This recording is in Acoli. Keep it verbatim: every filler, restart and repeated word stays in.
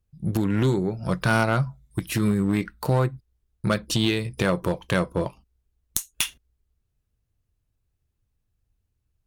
bulu otara ocung i wi koc ma tye te opok te opok.